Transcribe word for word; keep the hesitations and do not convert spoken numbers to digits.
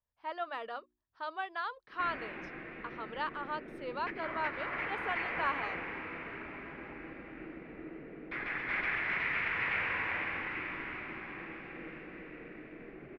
Hello madam, हमर नाम खान अछि आ हमरा अहाँक सेवा करबामे प्रसन्नता हैत।